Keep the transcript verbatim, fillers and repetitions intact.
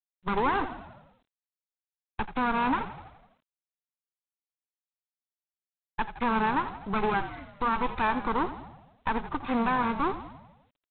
बढ़िया, अच्छा हो रहा है ना, अच्छा हो रहा है ना, बढ़िया। तो आप एक काम करो, अब इसको ठंडा होने दो,